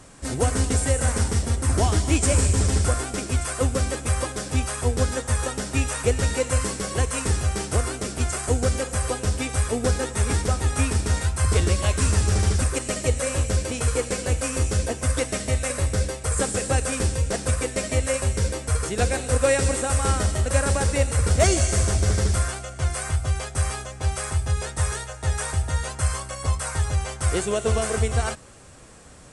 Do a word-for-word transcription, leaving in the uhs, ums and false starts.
What is it? What D J? What beat? I wanna be funky. I wanna be funky. Gele gele lagi. What beat? I wanna be funky. I wanna be funky. Gele lagi. Gele gele. Di gele lagi. Adi gele gele. Sampai pagi. Adi gele gele. Silakan bergoyang bersama Negara Batin. Hey. Ini sebuah tumbang permintaan.